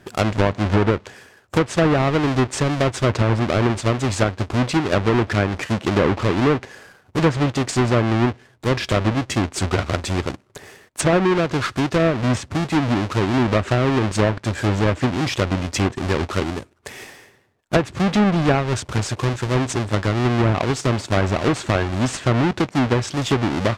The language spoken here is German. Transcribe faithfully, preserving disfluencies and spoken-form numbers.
antworten würde. Vor zwei Jahren, im Dezember zweitausendeinundzwanzig, sagte Putin, er wolle keinen Krieg in der Ukraine und das Wichtigste sei nun, dort Stabilität zu garantieren. Zwei Monate später ließ Putin die Ukraine überfallen und sorgte für sehr viel Instabilität in der Ukraine. Als Putin die Jahrespressekonferenz im vergangenen Jahr ausnahmsweise ausfallen ließ, vermuteten westliche Beobachter,